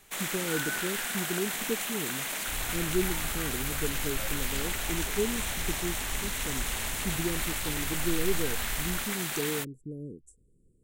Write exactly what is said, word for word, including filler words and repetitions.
provide the correct identification and women's body have been placed in the vault in accordance with the Greek custom to be understand the driver weeping day and night.